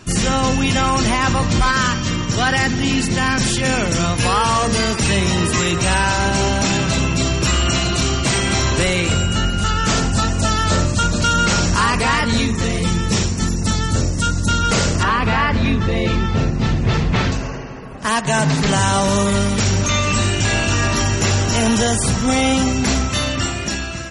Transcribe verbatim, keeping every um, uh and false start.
So we don't have a pot, but at least I'm sure of all the things we got. Babe, I got you, babe. I got you, babe. I got flowers in the spring.